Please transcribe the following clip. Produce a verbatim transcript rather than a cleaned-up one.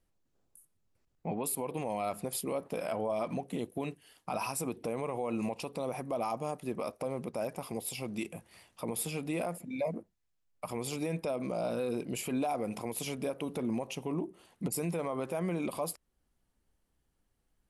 هو بص برضه، ما هو في نفس الوقت هو ممكن يكون على حسب التايمر. هو الماتشات اللي انا بحب العبها بتبقى التايمر بتاعتها خمستاشر دقيقة. خمستاشر دقيقة في اللعبة. خمستاشر دقيقة انت م- مش في اللعبة، انت خمستاشر دقيقة توتال الماتش كله. بس انت لما بتعمل خلاص.